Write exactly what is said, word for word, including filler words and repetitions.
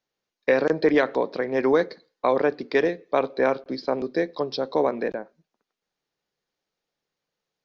Errenteriako traineruek aurretik ere parte hartu izan dute Kontxako Banderan.